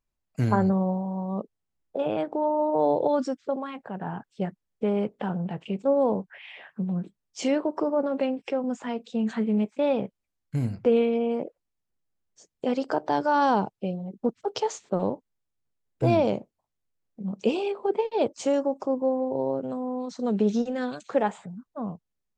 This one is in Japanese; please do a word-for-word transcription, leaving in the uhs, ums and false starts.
あうん。の、英語をずっと前からやってたんだけど、あの、中国語の勉強も最近始めて、うん。で、やり方が、えーポッドキャストうん。で、あの英語で中国語のそのビギナークラスの